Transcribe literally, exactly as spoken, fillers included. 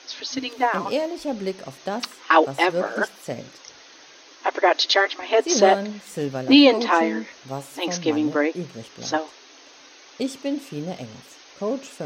for sitting down. Ein ehrlicher Blick auf das, was wirklich zählt. I forgot to charge my headset the entire Thanksgiving break. So. Ich bin Fine Engels, Coach für